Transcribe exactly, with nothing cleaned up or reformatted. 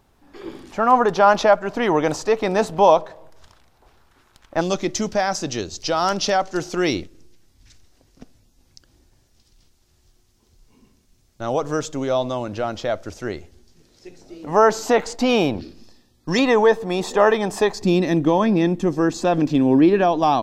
Turn over to John chapter three. We're going to stick in this book and look at two passages. John chapter three. Now, what verse do we all know in John chapter three? sixteen. Verse sixteen. Read it with me, starting in sixteen and going into verse seventeen. We'll read it out loud.